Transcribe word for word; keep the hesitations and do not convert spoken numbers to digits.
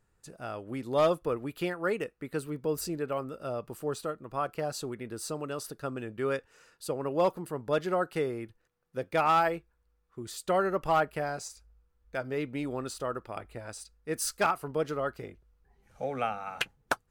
uh, we love, but we can't rate it because we've both seen it on the, uh, before starting the podcast. So we needed someone else to come in and do it. So I want to welcome from Budget Arcade, the guy who started a podcast that made me want to start a podcast. It's Scott from Budget Arcade. Hola.